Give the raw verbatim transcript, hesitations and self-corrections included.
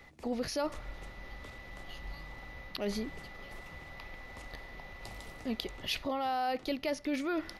Pour ouvrir ça? Vas-y. Ok, je prends la... quel casque que je veux?